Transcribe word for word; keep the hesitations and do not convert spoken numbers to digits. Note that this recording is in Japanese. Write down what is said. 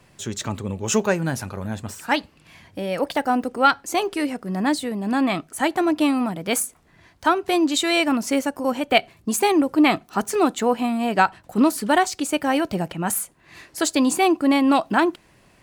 修一監督のご紹介うなえさんからお願いします。はい、えー、沖田監督はせんきゅうひゃくななじゅうななねん埼玉県生まれです。短編自主映画の制作を経てにせんろくねん初の長編映画この素晴らしき世界を手掛けます。そしてにせんきゅうねんの南